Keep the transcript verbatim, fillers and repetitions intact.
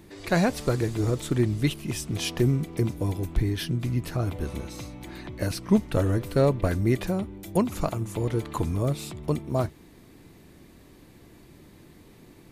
Kai Herzberger gehört zu den wichtigsten Stimmen im europäischen Digitalbusiness. Er ist Group Director bei Meta und verantwortet Commerce und Marketing.